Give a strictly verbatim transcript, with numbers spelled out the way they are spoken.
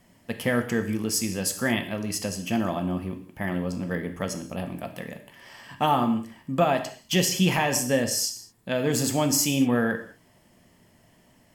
the character of Ulysses S. Grant, at least as a general. I know he apparently wasn't a very good president, but I haven't got there yet. Um, but just he has this, uh, there's this one scene where